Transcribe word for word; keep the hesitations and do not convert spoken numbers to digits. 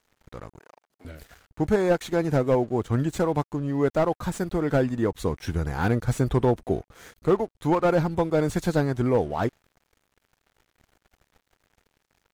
하더라고요. 네. 부페 예약 시간이 다가오고 전기차로 바꾼 이후에 따로 카센터를 갈 일이 없어 주변에 아는 카센터도 없고 결국 두어 달에 한 번 가는 세차장에 들러 와이